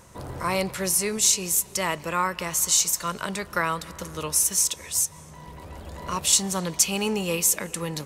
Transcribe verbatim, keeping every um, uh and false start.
Ryan presumes she's dead, but our guess is she's gone underground with the Little Sisters. Options on obtaining the ace are dwindling.